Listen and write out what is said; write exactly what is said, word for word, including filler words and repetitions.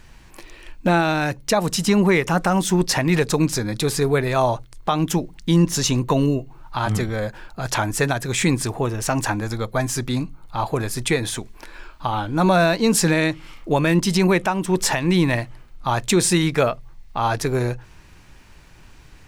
那家福基金会它当初成立的宗旨呢，就是为了要帮助因执行公务啊，这个呃产生了这个殉职或者伤残的这个官士兵啊，或者是眷属啊。那么因此呢，我们基金会当初成立呢啊，就是一个啊这个